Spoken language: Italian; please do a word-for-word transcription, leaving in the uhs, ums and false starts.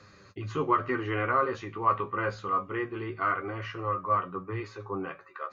Il suo quartier generale è situato presso la Bradley Air National Guard Base, Connecticut.